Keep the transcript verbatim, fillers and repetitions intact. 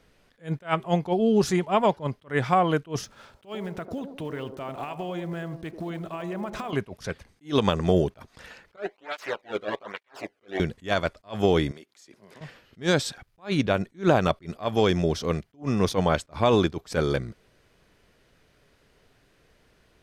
Entä onko uusi avokonttorihallitus toimintakulttuuriltaan avoimempi kuin aiemmat hallitukset? Ilman muuta. Kaikki asiat, joita otamme käsittelyyn, jäävät avoimiksi. Myös paidan ylänapin avoimuus on tunnusomaista hallituksellemme.